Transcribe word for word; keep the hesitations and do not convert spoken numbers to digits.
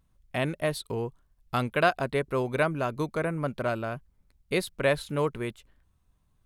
N S O ਅੰਕੜਾ ਅਤੇ programme ਲਾਗੂਕਰਨ ਮੰਤਰਾਲਾ, ਇਸ ਪ੍ਰੈਸ ਨੋਟ ਵਿੱਚ